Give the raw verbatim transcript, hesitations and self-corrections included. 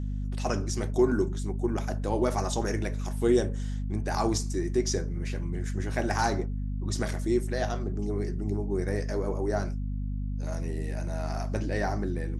بتحرك جسمك كله جسمك كله حتى هو واقف على صابع رجلك حرفيا ان انت عاوز تكسب، مش مش مش مخلي حاجه، وجسمك خفيف. لا يا عم البينج البينج بونج رايق قوي قوي قوي يعني. يعني انا بدل اي عامل